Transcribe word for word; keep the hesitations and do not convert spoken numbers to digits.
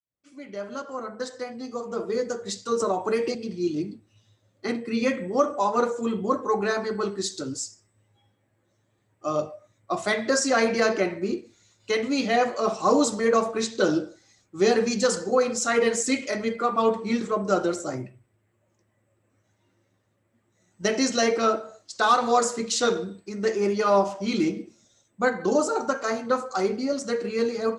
If we develop our understanding of the way the crystals are operating in healing and create more powerful, more programmable crystals, uh, a fantasy idea can be, can we have a house made of crystal where we just go inside and sit and we come out healed from the other side? That is like a Star Wars fiction in the area of healing. But those are the kind of ideals that really have